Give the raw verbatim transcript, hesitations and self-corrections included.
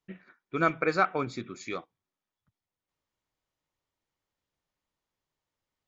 d'una empresa o institució.